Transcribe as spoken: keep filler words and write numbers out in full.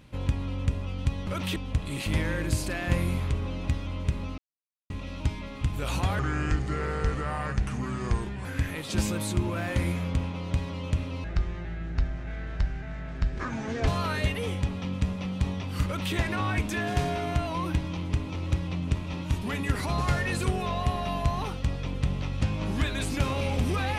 You're here to stay. The harder that I grew, it just slips away. What can I do when your heart is a wall, when there's no way?